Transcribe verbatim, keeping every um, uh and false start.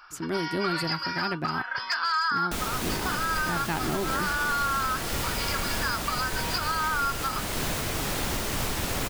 some really good ones that I forgot about. Now I've gotten older.